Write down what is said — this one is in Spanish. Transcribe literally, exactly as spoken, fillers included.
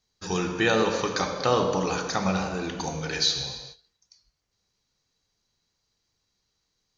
El golpeado fue captado por las cámaras del Congreso.